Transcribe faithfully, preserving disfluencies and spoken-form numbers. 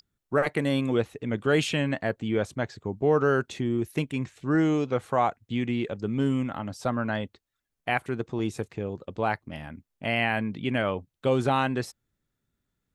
reckoning with immigration at the U S Mexico border to thinking through the fraught beauty of the moon on a summer night after the police have killed a black man. And, you know, goes on to